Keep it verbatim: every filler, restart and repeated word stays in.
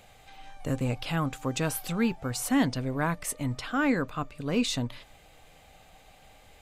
Though they account for just three percent of Iraq's entire population,